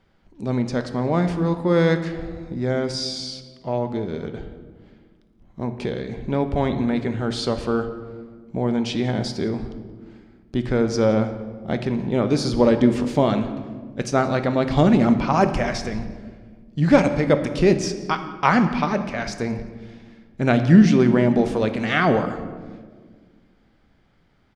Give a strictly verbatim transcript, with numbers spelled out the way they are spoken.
Let me text my wife real quick. Yes, all good. Okay, no point in making her suffer more than she has to, because uh, I can, you know, this is what I do for fun. It's not like I'm like, honey, I'm podcasting. You got to pick up the kids. I, I'm podcasting, and I usually ramble for like an hour.